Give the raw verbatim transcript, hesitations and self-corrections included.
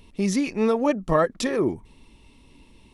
He's eaten the wood part, too.